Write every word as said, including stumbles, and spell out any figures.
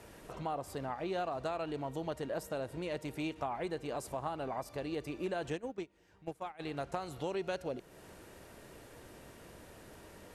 الأقمار الصناعية رادارا لمنظومة الإس ثلاثمئة في قاعدة أصفهان العسكرية إلى جنوب مفاعل ناتانز ضربت